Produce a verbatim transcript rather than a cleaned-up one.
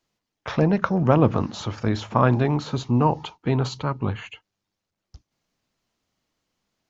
Clinical relevance of these findings has not been established.